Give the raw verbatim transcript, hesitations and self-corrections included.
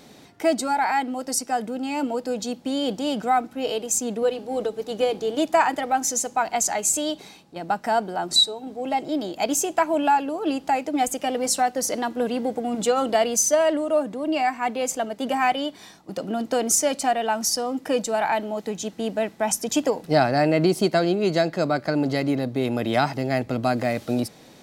Kejuaraan motosikal dunia MotoGP di Grand Prix edisi dua ribu dua puluh tiga di Litar Antarabangsa Sepang S I C yang bakal berlangsung bulan ini. Edisi tahun lalu, Litar itu menyaksikan lebih seratus enam puluh ribu pengunjung dari seluruh dunia hadir selama tiga hari untuk menonton secara langsung kejuaraan MotoGP berprestij itu. Ya, dan edisi tahun ini dijangka bakal menjadi lebih meriah dengan pelbagai pengisi